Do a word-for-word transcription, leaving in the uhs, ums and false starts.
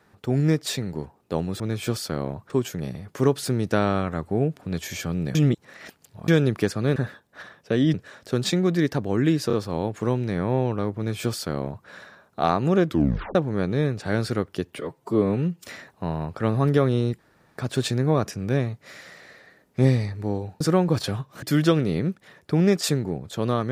동네 친구 너무 보내주셨어요. 소중해 부럽습니다 라고 보내주셨네요. 주연님께서는 자, 이 전 친구들이 다 멀리 있어서 부럽네요 라고 보내주셨어요. 아무래도 하다 보면은 자연스럽게 조금 어, 그런 환경이 갖춰지는 것 같은데 예, 뭐 스러운 거죠. 둘정님 동네 친구 전화하면